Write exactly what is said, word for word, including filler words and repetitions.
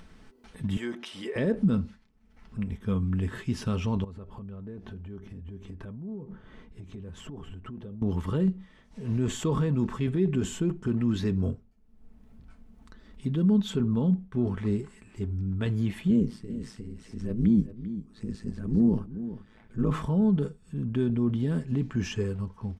Dieu qui aime, comme l'écrit saint Jean dans sa première lettre, Dieu qui est, Dieu qui est amour, et qui est la source de tout amour vrai, ne saurait nous priver de ceux que nous aimons. Il demande seulement pour les, les magnifier, ses, ses, ses amis, ses, ses amours, l'offrande de nos liens les plus chers. Donc on